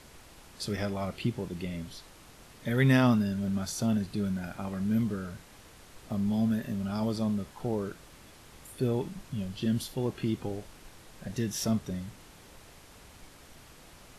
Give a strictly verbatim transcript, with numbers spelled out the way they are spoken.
so we had a lot of people at the games. Every now and then when my son is doing that, I'll remember a moment, and when I was on the court, filled, you know, gym's full of people, I did something,